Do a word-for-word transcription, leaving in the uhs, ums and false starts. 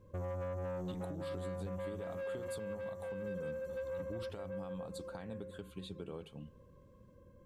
Die Q-Schlüssel sind weder Abkürzungen noch Akronyme, die Buchstaben haben also keine begriffliche Bedeutung.